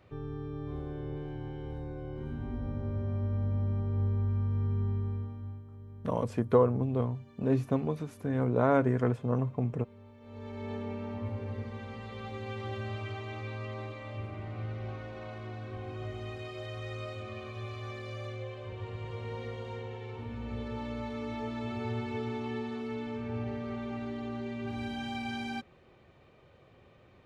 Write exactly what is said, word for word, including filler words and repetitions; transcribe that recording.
No, sí, todo el mundo. Necesitamos este, hablar y relacionarnos con personas.